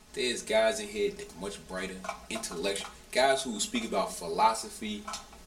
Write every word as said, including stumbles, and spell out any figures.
There's guys in here that are much brighter, intellectual, guys who speak about philosophy,